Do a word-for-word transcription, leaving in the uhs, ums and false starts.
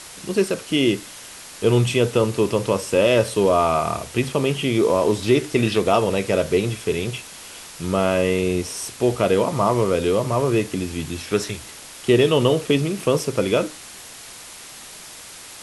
Não sei se é porque eu não tinha tanto, tanto acesso a. Principalmente a- os jeitos que eles jogavam, né? Que era bem diferente. Mas, pô, cara, eu amava, velho. Eu amava ver aqueles vídeos. Tipo assim, querendo ou não, fez minha infância, tá ligado?